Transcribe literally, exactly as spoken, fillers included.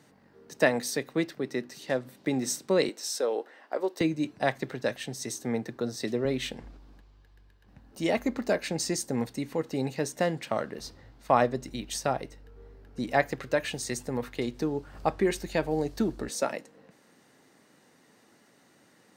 The tanks equipped with it have been displayed, so I will take the active protection system into consideration. The active protection system of T fourteen has ten charges, five at each side. The active protection system of K two appears to have only two per side.